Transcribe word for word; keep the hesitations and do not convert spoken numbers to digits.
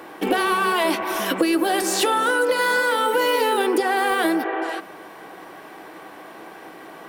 We were strong, now we're undone.